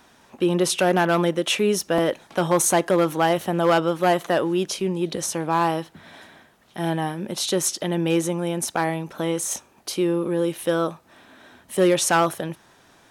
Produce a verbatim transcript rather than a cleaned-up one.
being destroyed, not only the trees, but the whole cycle of life and the web of life that we too need to survive. And um, it's just an amazingly inspiring place to really feel feel yourself and